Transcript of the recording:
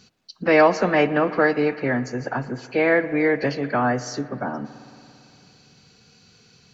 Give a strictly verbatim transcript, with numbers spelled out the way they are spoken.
They also made noteworthy appearances as the Scared Weird Little Guys superband.